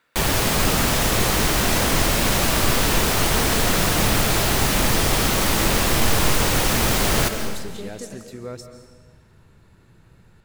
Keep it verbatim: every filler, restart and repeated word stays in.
Suggested to us